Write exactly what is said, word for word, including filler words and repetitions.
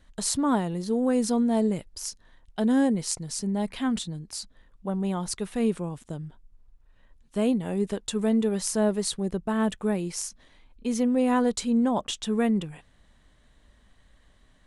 A smile is always on their lips, an earnestness in their countenance when we ask a favour of them. They know that to render a service with a bad grace is in reality not to render it.